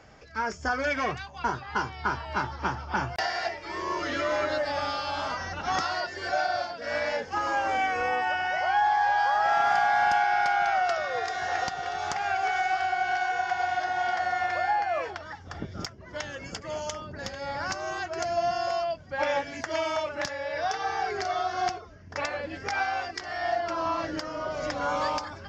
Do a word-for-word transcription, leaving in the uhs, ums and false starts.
Hasta luego. Ah, ah, ah, ah, ah, ah.